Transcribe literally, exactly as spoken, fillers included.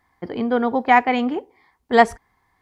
तो इन दोनों को क्या करेंगे, प्लस